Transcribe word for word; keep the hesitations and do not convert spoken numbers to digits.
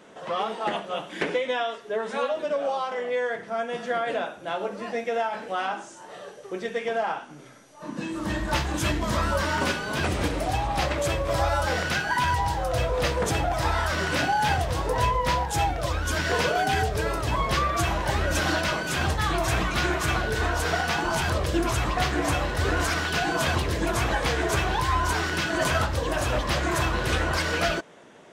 Okay, now there's a little bit of water here. It kind of dried up. Now, what did you think of that, class? What did you think of that?